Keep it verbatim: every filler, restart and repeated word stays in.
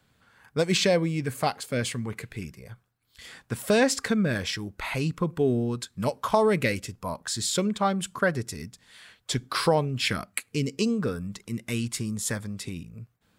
Let me share with you the facts first from Wikipedia. The first commercial paperboard, not corrugated box, is sometimes credited to Cronchuk in England in eighteen seventeen.